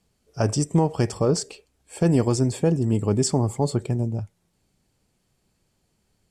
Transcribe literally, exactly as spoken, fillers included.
À Dittmar-Preitrosk, Fanny Rosenfeld émigre dès son enfance au Canada.